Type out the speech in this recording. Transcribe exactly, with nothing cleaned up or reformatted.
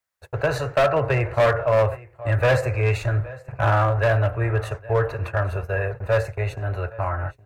So this that'll be part of the investigation uh, then that we would support in terms of the investigation into the coroner.